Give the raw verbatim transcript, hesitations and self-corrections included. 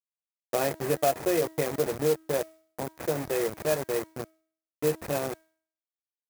right? Because if I say, okay, I'm going to miss that on Sunday and Saturday, this time